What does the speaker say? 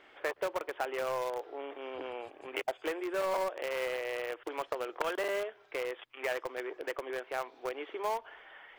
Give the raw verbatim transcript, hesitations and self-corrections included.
Perfecto, porque salió un, un día espléndido, eh, fuimos todo el cole, que es un día de, conviv- de convivencia buenísimo,